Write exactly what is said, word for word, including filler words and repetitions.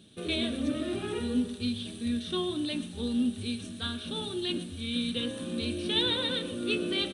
Und ich fühl schon längst und ich sah schon längst jedes Mädchen in der